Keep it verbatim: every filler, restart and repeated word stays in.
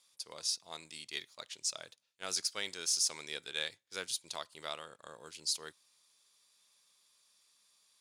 to us on the data collection side. And I was explaining to this to someone the other day, because I've just been talking about our, our origin story.